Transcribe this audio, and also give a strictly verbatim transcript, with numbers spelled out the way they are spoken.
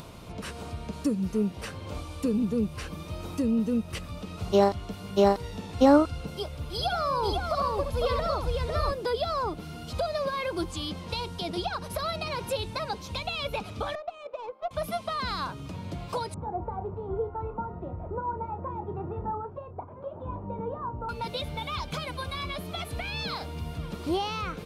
Dun dun dun dun dun dun. Yo yo yo. Yo yo. なんだよ。人の悪口言ってっけどよ。そうならちっとも聞かねえぜ。ボルデーデスーパースーパー。こっちから寂しい一人ぼっち。脳内会議で自分を知った。聞き合ってるよ。そんなですならカルボナーラスパスパー。Yeah.